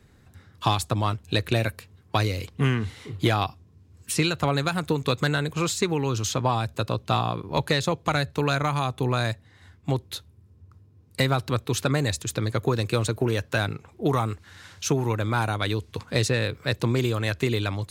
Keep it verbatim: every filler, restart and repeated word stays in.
haastamaan Leclerc vai ei. Mm. Ja sillä tavalla niin vähän tuntuu, että mennään niin kuin sivuluisussa vaan, että tota, okei, okay, soppareita tulee, rahaa tulee, mutta ei välttämättä tule sitä menestystä, mikä kuitenkin on se kuljettajan uran suuruuden määräävä juttu. Ei se, että on miljoonia tilillä, mutta